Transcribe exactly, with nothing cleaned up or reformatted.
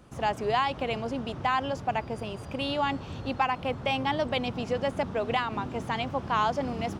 nuestra ciudad y queremos invitarlos para que se inscriban y para que tengan los beneficios de este programa que están enfocados en un espacio